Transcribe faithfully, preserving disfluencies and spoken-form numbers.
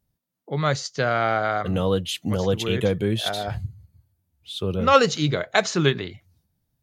almost uh, a knowledge knowledge ego boost, uh, sort of knowledge ego. Absolutely,